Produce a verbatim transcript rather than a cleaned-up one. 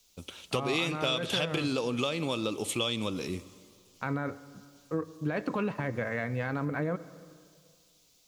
طب اه ايه انت انا يا بتحب باشا، الاونلاين ولا الاوفلاين ولا ايه؟ انا ر- لعبت كل حاجه يعني. انا من ايام